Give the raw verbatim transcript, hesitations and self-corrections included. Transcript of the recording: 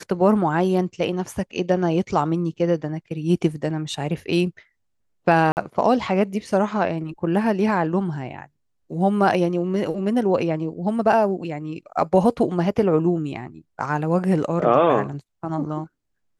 اختبار معين تلاقي نفسك ايه ده، انا يطلع مني كده، ده انا كرييتيف، ده انا مش عارف ايه. ف... فاه الحاجات دي بصراحة يعني كلها ليها علومها يعني. وهم يعني ومن ومن الو... يعني وهم بقى يعني ابهات وامهات العلوم يعني على وجه الارض اه. فعلا، سبحان الله.